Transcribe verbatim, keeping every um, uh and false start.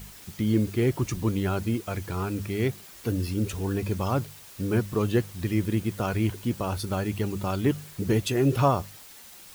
Team के कुछ बुनियादी अरकान के तंजीम छोड़ने के बाद मैं प्रोजेक्ट डिलीवरी की तारीख की पासदारी के मुतालिक बेचैन था।